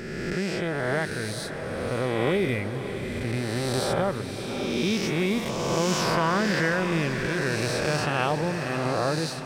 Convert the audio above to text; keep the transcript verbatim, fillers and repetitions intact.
records waiting to be discovered. Each week, hosts Sean, Jeremy, and Peter discuss an album and an artist